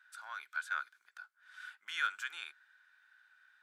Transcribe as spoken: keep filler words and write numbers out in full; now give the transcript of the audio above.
상황이 발생하게 됩니다. 미 연준이